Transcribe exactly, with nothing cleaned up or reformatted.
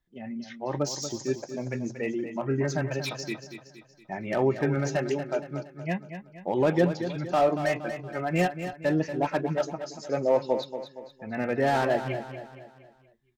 يعني مش حوار بس سلسلة أفلام بالنسبة لي، مارفل دي مثلا بنت شخصيتي. يعني أول فيلم مثلا ليهم في ألفين وثمانية، والله بجد الفيلم بتاع ايرون مان في ألفين وثمانية ده اللي خلاه حببني أصلا في السلسلة من الأول خالص. يعني أنا بداية على قديم.